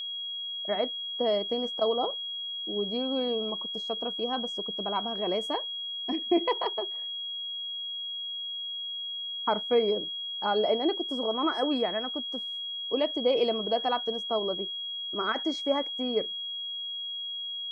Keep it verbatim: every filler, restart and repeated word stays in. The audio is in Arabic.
لعبت تنس طاولة، ودي ما كنتش شاطرة فيها بس كنت بلعبها غلاسة. حرفيا. آه، لان انا كنت صغننه قوي، يعني انا كنت في اولى ابتدائي لما بدات العب تنس طاوله دي، ما قعدتش فيها كتير.